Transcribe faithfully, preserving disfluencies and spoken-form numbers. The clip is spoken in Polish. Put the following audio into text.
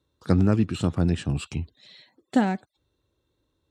W Skandynawii piszą fajne książki. Tak.